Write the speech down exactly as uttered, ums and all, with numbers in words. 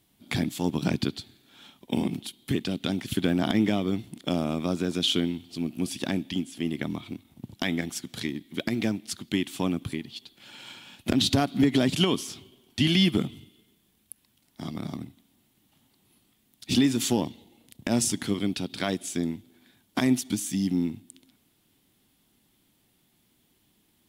keinen vorbereitet. Und Peter, danke für deine Eingabe, äh, war sehr, sehr schön. Somit muss ich einen Dienst weniger machen. Eingangsgebet, Eingangsgebet vor einer Predigt. Dann starten wir gleich los. Die Liebe. Amen, Amen. Ich lese vor. erster Korinther dreizehn, eins bis sieben.